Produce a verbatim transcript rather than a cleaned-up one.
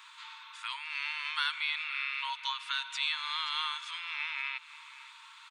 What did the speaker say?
ثم من نطفة ثم